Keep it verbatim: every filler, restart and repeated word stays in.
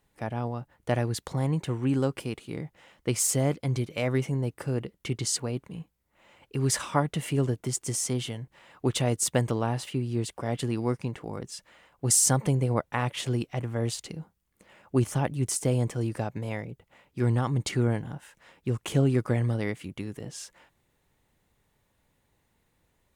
Karawa, that I was planning to relocate here, they said and did everything they could to dissuade me. It was hard to feel that this decision, which I had spent the last few years gradually working towards, was something they were actually adverse to. We thought you'd stay until you got married. You're not mature enough. You'll kill your grandmother if you do this.